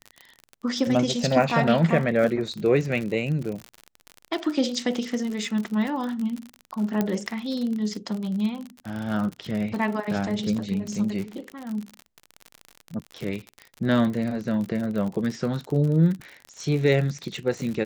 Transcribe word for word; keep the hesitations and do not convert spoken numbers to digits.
Porque vai ter Mas você gente não que acha paga não que é caro. melhor ir os dois vendendo? É porque a gente vai ter que fazer um investimento maior, né? Comprar dois carrinhos e também é. Ah, ok. Por agora que Tá, tá, a gente tá entendi, começando a entendi. complicado. Ok. Não, tem razão, tem razão. Começamos com um. Se vermos que, tipo assim, que